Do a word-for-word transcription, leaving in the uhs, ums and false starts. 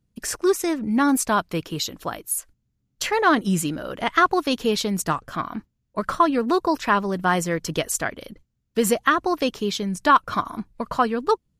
exclusive nonstop vacation flights. Turn on easy mode at apple vacations dot com or call your local travel advisor to get started. Visit apple vacations dot com or call your local